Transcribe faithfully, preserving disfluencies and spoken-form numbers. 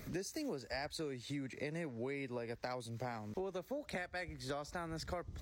This thing was absolutely huge, and it weighed like a thousand pounds. But with a full catback exhaust on this car,